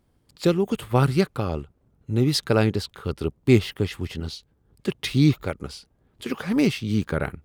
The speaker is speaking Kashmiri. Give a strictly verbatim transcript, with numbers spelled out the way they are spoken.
ژےٚ لوگُتھ واریاہ کال نٔوس کلاینٹس خٲطرٕ پیشکش وچھنس تہٕ ٹھیک کرنس۔ ژٕ چھکھ ہمیشہٕ یی کران۔